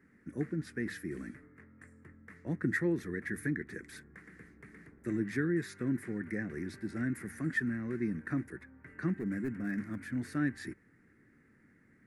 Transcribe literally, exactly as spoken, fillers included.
an open space feeling. All controls are at your fingertips. The luxurious stone-floored galley is designed for functionality and comfort, complemented by an optional side seat.